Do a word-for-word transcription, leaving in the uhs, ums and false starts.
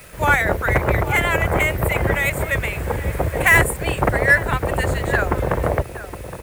Choir for your ten out of ten synchronized swimming. Cast me for your competition show.